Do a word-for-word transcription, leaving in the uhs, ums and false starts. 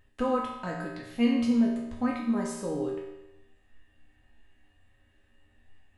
thought I could defend him at the point of my sword.